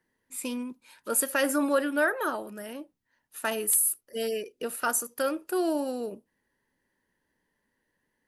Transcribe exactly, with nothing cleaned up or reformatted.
Sim, você faz um molho normal, né? Faz, é, eu faço tanto